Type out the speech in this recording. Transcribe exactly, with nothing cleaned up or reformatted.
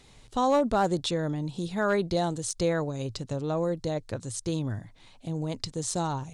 Followed by the German, he hurried down the stairway to the lower deck of the steamer and went to the side.